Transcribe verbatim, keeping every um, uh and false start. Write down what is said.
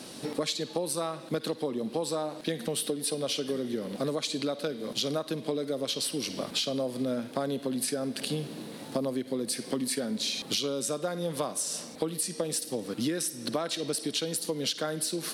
właśnie poza metropolią, poza piękną stolicą naszego regionu. A no właśnie dlatego, że na tym polega wasza służba, szanowne panie policjantki, panowie policjanci, że zadaniem was, Policji Państwowej, jest dbać o bezpieczeństwo mieszkańców